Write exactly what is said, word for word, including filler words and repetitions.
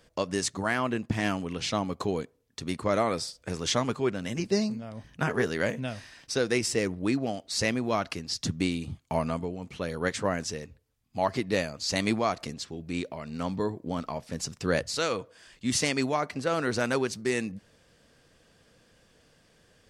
of this ground and pound with LeSean McCoy. To be quite honest, has LeSean McCoy done anything? No. Not really, right? No. So they said, we want Sammy Watkins to be our number one player. Rex Ryan said, mark it down. Sammy Watkins will be our number one offensive threat. So, you Sammy Watkins owners, I know it's been